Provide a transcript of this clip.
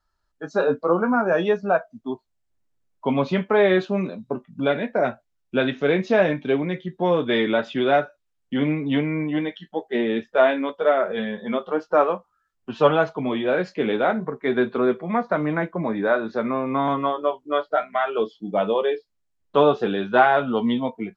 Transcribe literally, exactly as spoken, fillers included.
Es, el problema de ahí es la actitud. Como siempre es un, porque la neta, la diferencia entre un equipo de la ciudad y un, y un, y un equipo que está en otra, eh, en otro estado, pues son las comodidades que le dan, porque dentro de Pumas también hay comodidades, o sea, no, no, no, no, no están mal los jugadores, todo se les da, lo mismo que les